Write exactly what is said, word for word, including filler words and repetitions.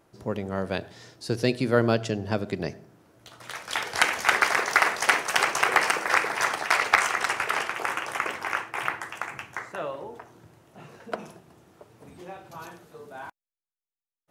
supporting our event. So thank you very much and have a good night.